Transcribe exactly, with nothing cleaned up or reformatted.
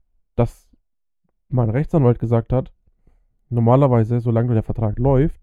dass mein Rechtsanwalt gesagt hat, normalerweise, solange der Vertrag läuft,